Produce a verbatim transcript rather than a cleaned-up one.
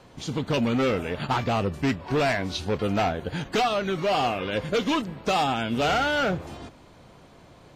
Thanks for coming early. I got a big plans for tonight. Carnivale, good times, eh?